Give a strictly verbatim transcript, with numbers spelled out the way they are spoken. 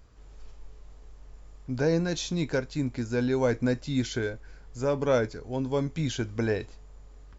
да и начни картинки заливать на тише забрать он вам пишет блядь